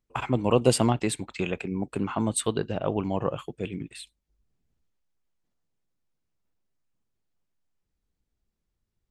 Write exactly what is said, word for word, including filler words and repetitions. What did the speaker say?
احمد مراد ده سمعت اسمه كتير، لكن ممكن محمد صادق ده اول مره اخد بالي من الاسم.